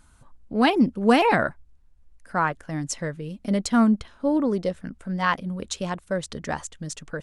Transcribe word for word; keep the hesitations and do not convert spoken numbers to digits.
"When? Where?" cried Clarence Hervey, in a tone totally different from that in which he had first addressed Mister Percy.